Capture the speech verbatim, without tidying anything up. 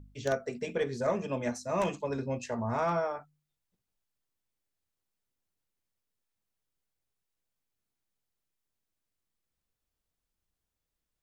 já tem, tem previsão de nomeação, de quando eles vão te chamar?